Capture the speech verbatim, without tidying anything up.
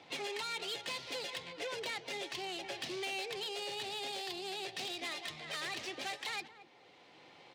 सुनारी तक ढूंढा तुझे मैंने, तेरा आज पता